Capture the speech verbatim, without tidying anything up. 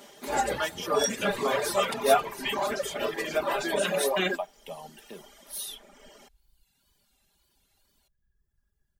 just to make sure it doesn't make sense. Yeah. Like domed hills.